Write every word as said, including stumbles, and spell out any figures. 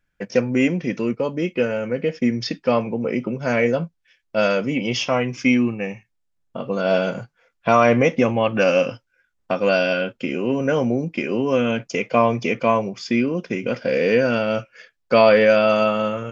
Châm biếm thì tôi có biết ờ, mấy cái phim sitcom của Mỹ cũng hay lắm. Ờ, ví dụ như Seinfeld nè, hoặc là How I Met Your Mother, hoặc là kiểu nếu mà muốn kiểu ờ, trẻ con trẻ con một xíu thì có thể ờ, coi